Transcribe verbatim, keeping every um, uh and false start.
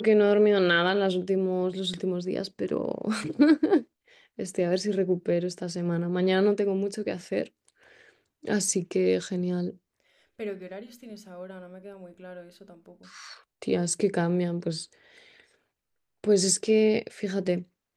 Que no he dormido nada en las últimos, los últimos días, pero estoy a ver si recupero esta semana. Mañana no tengo mucho que hacer, así que genial. Pero ¿qué horarios tienes ahora? No me queda muy claro eso tampoco. Tía, es que cambian, pues, pues es que, fíjate,